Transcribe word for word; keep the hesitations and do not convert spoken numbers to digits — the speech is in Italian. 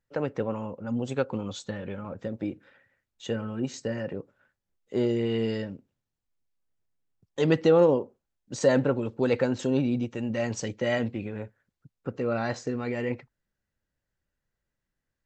mettevano la musica con uno stereo, no? Ai tempi c'erano gli stereo e, e mettevano sempre que- quelle canzoni di, di tendenza ai tempi che poteva essere magari anche